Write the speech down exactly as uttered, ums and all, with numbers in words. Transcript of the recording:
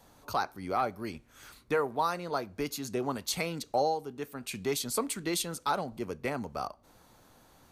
clap for you. I agree. They're whining like bitches. They want to change all the different traditions. Some traditions I don't give a damn about.